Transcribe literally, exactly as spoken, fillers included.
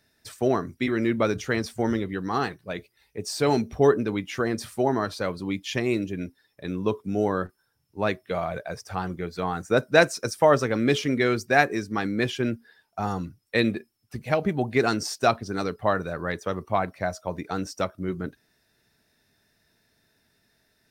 Form, be renewed by the transforming of your mind. Like, it's so important that we transform ourselves, that we change and and look more like God as time goes on. So that that's as far as like a mission goes. That is my mission. Um, and to help people get unstuck is another part of that, right? So I have a podcast called The Unstuck Movement.